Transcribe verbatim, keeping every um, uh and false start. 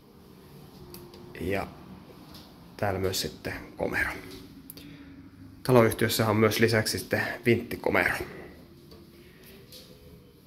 Ja täällä myös sitten komero. Taloyhtiössä on myös lisäksi sitten vinttikomero.